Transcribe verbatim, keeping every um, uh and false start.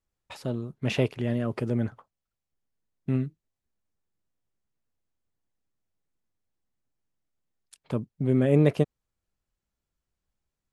يحصل مشاكل يعني او كده منها. مم. طب بما انك